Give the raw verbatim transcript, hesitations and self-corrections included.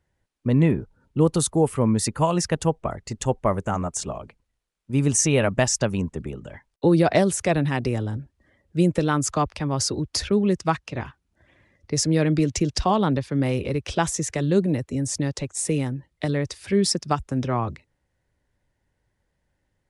Men nu, låt oss gå från musikaliska toppar till toppar av ett annat slag. Vi vill se era bästa vinterbilder. Och jag älskar den här delen. Vinterlandskap kan vara så otroligt vackra. Det som gör en bild tilltalande för mig är det klassiska lugnet i en snötäckt scen eller ett fruset vattendrag.